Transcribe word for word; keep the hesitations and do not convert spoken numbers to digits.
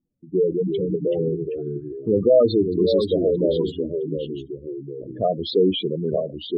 Regardless of this is the whole conversation, I mean, obviously.